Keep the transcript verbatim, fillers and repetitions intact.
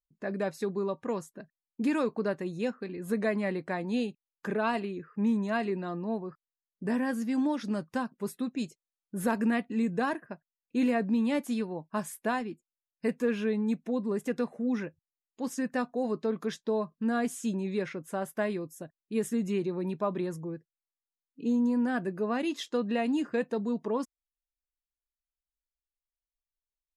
Тогда все было просто. Герои куда-то ехали, загоняли коней, крали их, меняли на новых. Да разве можно так поступить? Загнать Лидарха? Или обменять его? Оставить? Это же не подлость, это хуже. После такого только что на осине вешаться остается, если дерево не побрезгует. И не надо говорить, что для них это был просто